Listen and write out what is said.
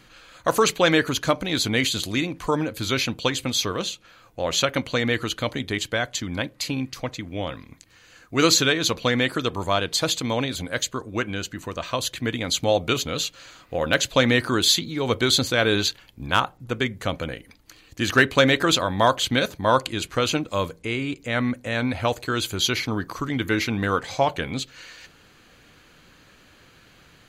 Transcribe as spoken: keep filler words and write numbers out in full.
Our first Playmakers Company is the nation's leading permanent physician placement service, while our second Playmakers Company dates back to nineteen twenty-one. With us today is a Playmaker that provided testimony as an expert witness before the House Committee on Small Business, while our next Playmaker is C E O of a business that is not the big company. These great Playmakers are Mark Smith. Mark is president of A M N Healthcare's Physician Recruiting Division, Merritt Hawkins.